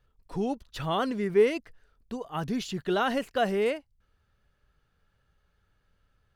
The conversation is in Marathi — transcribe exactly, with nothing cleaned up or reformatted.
खूप छान विवेक! तू आधी शिकला आहेस का हे?